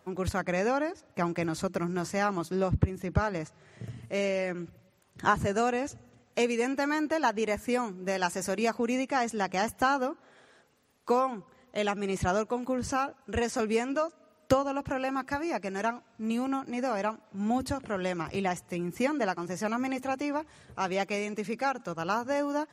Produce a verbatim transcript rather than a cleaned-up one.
concurso de acreedores, que aunque nosotros no seamos los principales eh, hacedores, evidentemente la dirección de la asesoría jurídica es la que ha estado con el administrador concursal resolviendo todos los problemas que había, que no eran ni uno ni dos, eran muchos problemas. Y la extinción de la concesión administrativa había que identificar todas las deudas